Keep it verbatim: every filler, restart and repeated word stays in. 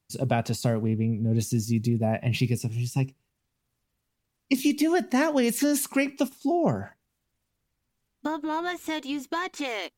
about to start weaving, notices you do that, and she gets up and she's like, if you do it that way, it's going to scrape the floor. But Mama said use magic.